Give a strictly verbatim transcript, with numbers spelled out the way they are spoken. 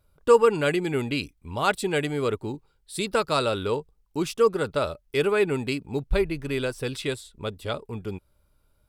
October నడిమి నుండి మార్చి నడిమి వరకు శీతాకాలాల్లో ఉష్ణోగ్రత ఇరవై నుండి ముప్పై డిగ్రీల సెల్సియస్ మధ్య ఉంటుంది.